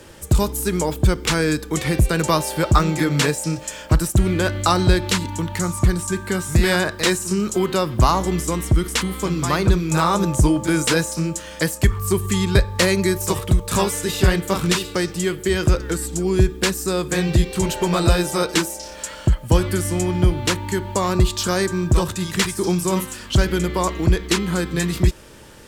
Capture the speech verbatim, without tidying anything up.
trotzdem oft verpeilt und hältst deine Bars für angemessen. Hattest du ne Allergie und kannst keine Snickers mehr essen? Oder warum sonst wirkst du von meinem Namen so besessen? Es gibt so viele Angles, doch du traust dich einfach nicht. Bei dir wäre es wohl besser, wenn die Tonspur mal leiser ist. Wollte so ne wacke Bar nicht schreiben, doch die kriegst du umsonst. Schreibe ne Bar ohne Inhalt, nenn ich mich